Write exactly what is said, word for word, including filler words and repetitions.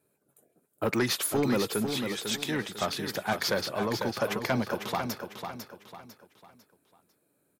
At least four militants used security passes to access a local petrochemical plant.